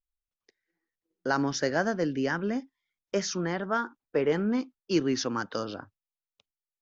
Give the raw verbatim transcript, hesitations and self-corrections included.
La mossegada del diable és una herba perenne i rizomatosa.